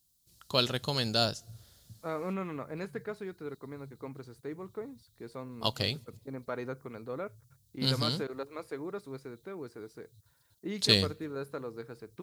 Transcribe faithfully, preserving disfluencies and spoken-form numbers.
¿Cuál recomendás? Ah, no, no, no. En este caso yo te recomiendo que compres stablecoins, que son Ok. que tienen paridad con el dólar, y la más, Ujú. se- las más seguras, U S D T o U S D C. Y que a Sí. partir de esta los dejas en tu